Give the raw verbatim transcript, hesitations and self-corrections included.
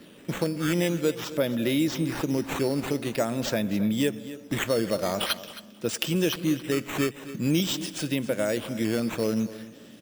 Von Ihnen wird es beim Lesen dieser Motion so gegangen sein wie mir. Ich war überrascht, dass Kinderspielplätze nicht zu den Bereichen gehören sollen,